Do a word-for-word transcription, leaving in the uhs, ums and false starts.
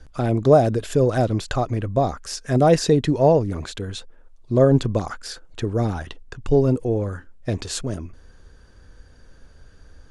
I am glad that Phil Adams taught me to box, and I say to all youngsters, learn to box, to ride, to pull an oar, and to swim.